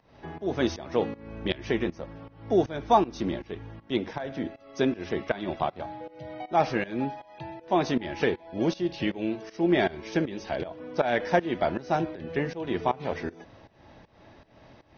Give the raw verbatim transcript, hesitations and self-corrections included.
部分享受免税政策，部分放弃免税，并开具增值税专用发票。纳税人放弃免税，无需提供书面声明材料，在开具百分之三等征收率发票时，